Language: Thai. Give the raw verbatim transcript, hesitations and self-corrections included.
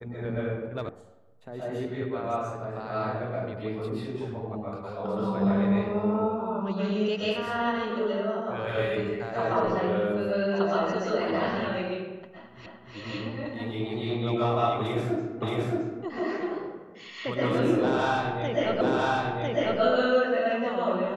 เป็นเออเราแบบใช้ชีวิตแบบว่าสบายๆแล้วแบบมีคนชื่นชมว่าเขาสวยอะไรเนี่ยมายืนเก๊กท่าให้ดูเลยว่าเออใช่สาวๆเออสาวๆสวยๆนะอะไรอย่างเงี้ยยิงยิงยิงยิงลงมายิงยิงคนดูได้แต่ก็แต่ก็เออแต่ก็บอกเลย